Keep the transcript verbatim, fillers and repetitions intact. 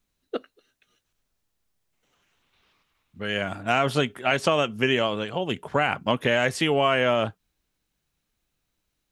But yeah, I was like, I saw that video. I was like, holy crap. Okay, I see why. Uh,